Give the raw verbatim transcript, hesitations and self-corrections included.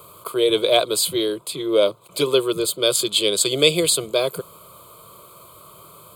creative atmosphere to uh, deliver this message in. So you may hear some background